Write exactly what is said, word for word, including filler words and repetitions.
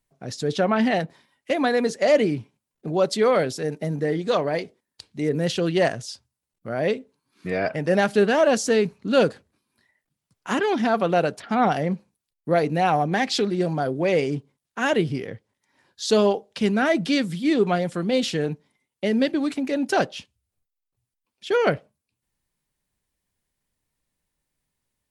I stretch out my hand. Hey, my name is Eddie. What's yours? And, and there you go, right? The initial yes, right? Yeah. And then after that, I say, look, I don't have a lot of time right now. I'm actually on my way out of here. So can I give you my information and maybe we can get in touch? Sure.